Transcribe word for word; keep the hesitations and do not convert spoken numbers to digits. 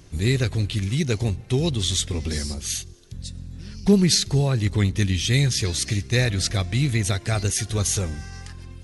maneira com que lida com todos os problemas. Como escolhe com inteligência os critérios cabíveis a cada situação.